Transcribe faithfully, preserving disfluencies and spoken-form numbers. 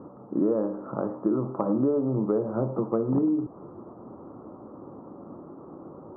Yeah, I still finding, very hard to finding.